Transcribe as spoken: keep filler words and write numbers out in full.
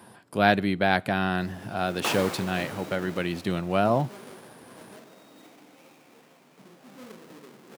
Glad to be back on uh, the show tonight. Hope everybody's doing well.